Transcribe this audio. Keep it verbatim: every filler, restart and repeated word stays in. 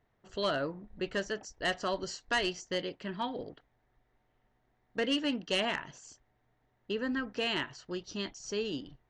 flow because it's, that's all the space that it can hold. But even gas, even though gas we can't see